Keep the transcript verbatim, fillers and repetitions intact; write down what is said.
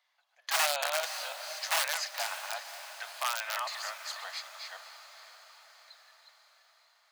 Does George God define artistic expression? Sure.